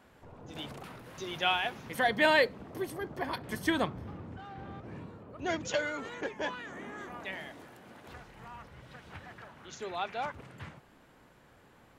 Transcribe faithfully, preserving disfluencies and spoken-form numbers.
Did he? Did he dive? He's right behind. He's right behind. There's two of them. No, two. Damn. You still alive, Doc?